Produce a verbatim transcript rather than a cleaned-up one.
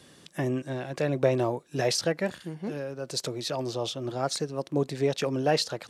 En uh, uiteindelijk ben je nou lijsttrekker. Mm-hmm. Uh, dat is toch iets anders dan een raadslid. Wat motiveert je om een lijsttrekker